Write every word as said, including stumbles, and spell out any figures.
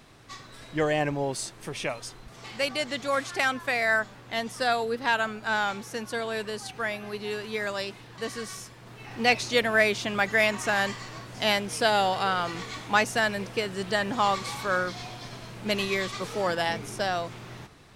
your animals for shows? They did the Georgetown Fair, and so we've had them um, since earlier this spring. We do it yearly. This is next generation, my grandson, and so um, my son and kids had done hogs for many years before that. So